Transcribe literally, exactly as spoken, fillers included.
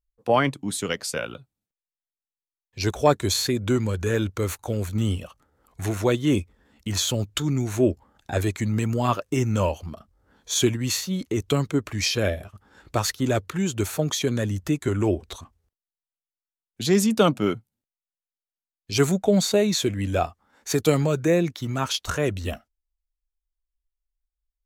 PowerPoint ou sur Excel. Je crois que ces deux modèles peuvent convenir. Vous voyez, ils sont tout nouveaux, avec une mémoire énorme. Celui-ci est un peu plus cher, parce qu'il a plus de fonctionnalités que l'autre. J'hésite un peu. Je vous conseille celui-là. C'est un modèle qui marche très bien.